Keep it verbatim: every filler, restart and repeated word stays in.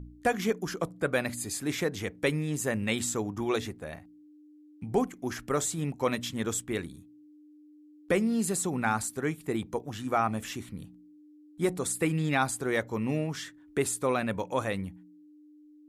Takže už od tebe nechci slyšet, že peníze nejsou důležité. Buď už prosím konečně dospělý. Peníze jsou nástroj, který používáme všichni. Je to stejný nástroj jako nůž, pistole nebo oheň.